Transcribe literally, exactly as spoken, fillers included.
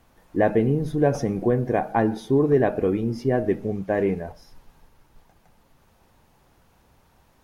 La península se encuentra al sur de la provincia de Puntarenas.